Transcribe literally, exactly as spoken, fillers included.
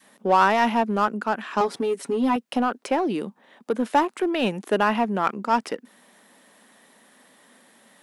Why I have not got housemaid's knee I cannot tell you, but the fact remains that I have not got it.